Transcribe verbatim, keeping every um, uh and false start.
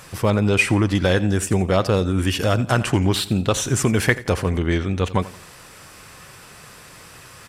waren in der Schule die Leiden des jungen Werther sich an, antun mussten. Das ist so ein Effekt davon gewesen, dass man